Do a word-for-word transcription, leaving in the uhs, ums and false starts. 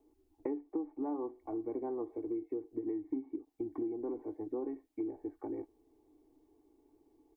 Estos lados albergan los servicios del edificio, incluyendo los ascensores y las escaleras.